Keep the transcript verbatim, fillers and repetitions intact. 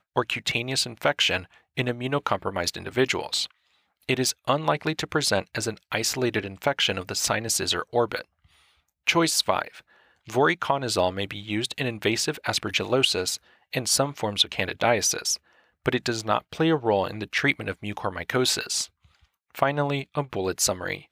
or cutaneous infection in immunocompromised individuals. It is unlikely to present as an isolated infection of the sinuses or orbit. Choice five. Voriconazole may be used in invasive aspergillosis and some forms of candidiasis, but it does not play a role in the treatment of mucormycosis. Finally, a bullet summary.